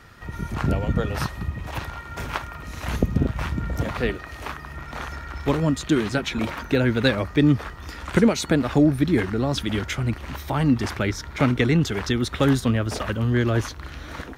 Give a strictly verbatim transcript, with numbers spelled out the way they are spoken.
No umbrellas. Okay, what I want to do is actually get over there. I've been pretty much spent the whole video, the last video, trying to find this place, trying to get into it. It was closed on the other side, and realised